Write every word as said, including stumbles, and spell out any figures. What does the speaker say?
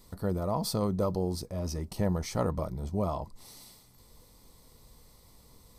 that also doubles as a camera shutter button as well.